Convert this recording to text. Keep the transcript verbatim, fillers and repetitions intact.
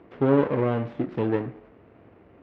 for around Switzerland.